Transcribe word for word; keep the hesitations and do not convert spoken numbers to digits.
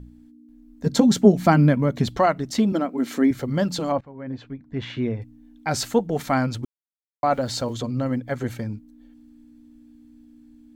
The TalkSport Fan Network is proudly teaming up with Free for Mental Health Awareness Week this year. As football fans, we pride ourselves on knowing everything.